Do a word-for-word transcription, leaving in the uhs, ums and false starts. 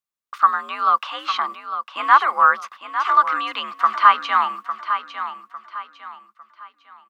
from her new location. In other words, telecommuting from Taichung.